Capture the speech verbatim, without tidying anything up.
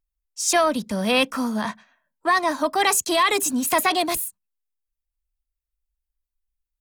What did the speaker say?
勝利と栄光は我が誇らしき主に捧げます。